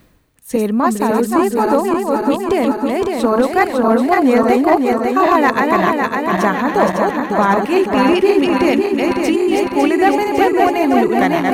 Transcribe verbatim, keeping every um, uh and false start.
ᱥᱮᱨᱢᱟ ᱥᱟᱬᱮᱥᱤᱭᱟᱹ ᱠᱚᱫᱚ ᱢᱤᱫᱴᱮᱱ ᱥᱚᱨᱚᱠᱟᱨ ᱦᱚᱲᱢᱚ ᱧᱮᱞᱛᱮ ᱠᱚ ᱦᱟᱦᱟᱲᱟᱜ ᱟᱠᱟᱱᱟ, ᱡᱟᱦᱟᱸ ᱫᱚ ᱵᱟᱨᱜᱮᱞ ᱴᱤᱲᱤᱡ ᱨᱮ ᱢᱤᱫᱴᱮᱱ ᱪᱤᱱ ᱠᱩᱞᱮᱫᱟ ᱢᱮᱱᱛᱮ ᱢᱚᱱᱮ ᱦᱩᱭᱩᱜ ᱠᱟᱱᱟ᱾